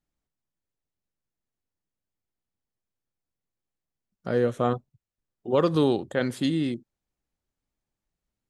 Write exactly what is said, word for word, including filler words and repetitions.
ايوه فاهم. وبرضه كان في